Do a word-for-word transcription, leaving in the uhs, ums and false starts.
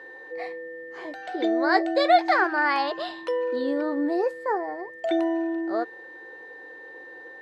決まってるじゃない。夢さ。